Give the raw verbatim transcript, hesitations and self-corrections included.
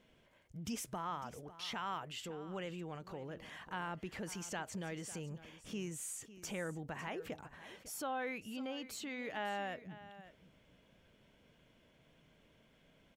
disbarred or charged or whatever you want to call it uh, because he starts noticing his terrible behaviour. So you need to... Uh,